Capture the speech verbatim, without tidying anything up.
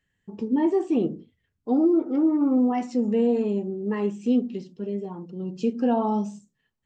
Mas assim, um, um S U V mais simples, por exemplo, o T-Cross,